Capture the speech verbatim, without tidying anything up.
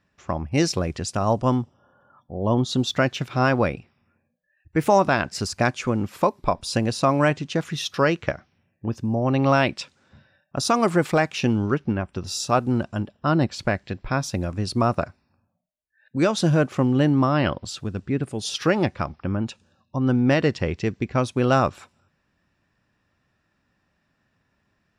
from his latest album, Lonesome Stretch of Highway. Before that, Saskatchewan folk pop singer-songwriter Jeffrey Straker with Morning Light, a song of reflection written after the sudden and unexpected passing of his mother. We also heard from Lynn Miles with a beautiful string accompaniment on the meditative Because We Love.